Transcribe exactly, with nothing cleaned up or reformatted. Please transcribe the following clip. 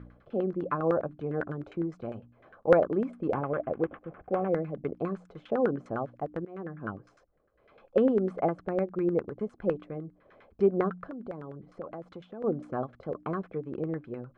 came the hour of dinner on Tuesday, or at least the hour at which the squire had been asked to show himself at the manor house. Eames, as by agreement with his patron, did not come down so as to show himself till after the interview,